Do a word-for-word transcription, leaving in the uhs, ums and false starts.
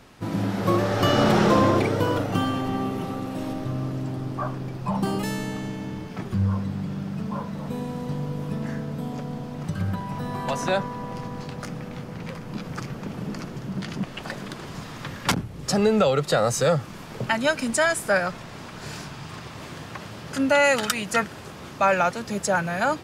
왔어요? 찾는데 어렵지 않았어요? 아니요, 괜찮았어요. 근데 우리 이제 말 놔도 되지 않아요?